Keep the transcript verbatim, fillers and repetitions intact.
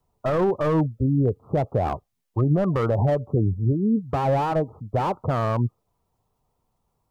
O O B at checkout. Remember to head to Z Biotics dot com